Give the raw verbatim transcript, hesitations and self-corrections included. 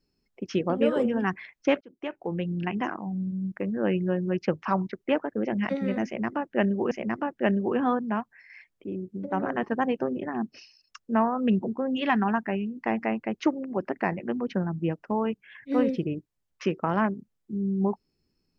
Thì chỉ có Đúng ví dụ như rồi. là sếp trực tiếp của mình, lãnh đạo cái người người người trưởng phòng trực tiếp các thứ chẳng hạn, thì người ta Ừm. sẽ nắm bắt gần gũi sẽ nắm bắt gần gũi hơn, đó. Thì tóm lại Ừm. là thật ra thì tôi nghĩ là nó mình cũng cứ nghĩ là nó là cái cái cái cái chung của tất cả những cái môi trường làm việc thôi. Thôi thì Ừm. chỉ để chỉ có là, ừm, mối